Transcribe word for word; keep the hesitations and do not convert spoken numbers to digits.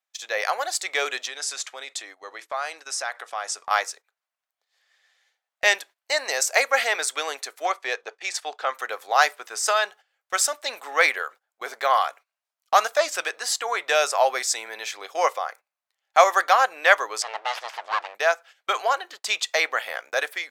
today, I want us to go to Genesis twenty-two, where we find the sacrifice of Isaac. And in this, Abraham is willing to forfeit the peaceful comfort of life with his son for something greater with God. On the face of it, this story does always seem initially horrifying. However, God never was in the business of loving death, but wanted to teach Abraham that if he